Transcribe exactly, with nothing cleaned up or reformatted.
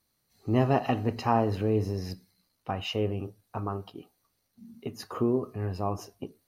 Never advertise razors by shaving a monkey. It's cruel and results